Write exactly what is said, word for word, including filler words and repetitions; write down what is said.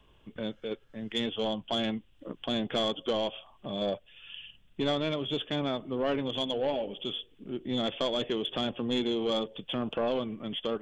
at, at, in Gainesville and playing playing college golf. Uh, you know, and then it was just kind of the writing was on the wall. It was just, you know, I felt like it was time for me to uh, to turn pro and, and start